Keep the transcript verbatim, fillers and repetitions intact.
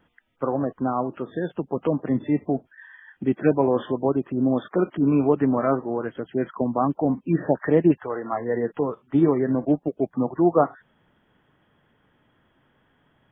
promet na autocestu. Po tom principu bi trebalo osloboditi most Krki. Mi vodimo razgovore sa Svjetskom bankom i sa kreditorima, jer je to dio jednog ukupnog duga.